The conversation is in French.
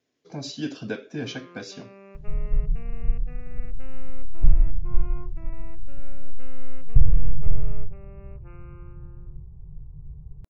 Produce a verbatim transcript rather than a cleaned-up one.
ainsi être adaptés à chaque patient.